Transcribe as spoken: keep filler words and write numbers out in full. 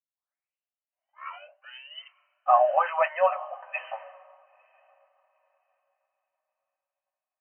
En rejoignant le groupe naissant.